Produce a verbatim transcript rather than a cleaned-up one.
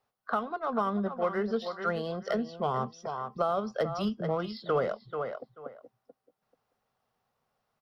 Common along the borders of streams and swamps, loves a deep, moist soil.